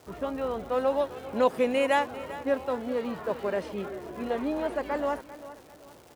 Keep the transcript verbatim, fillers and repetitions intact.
Fusión de odontólogo nos genera ciertos mieditos por allí. Y los niños acá lo hacen.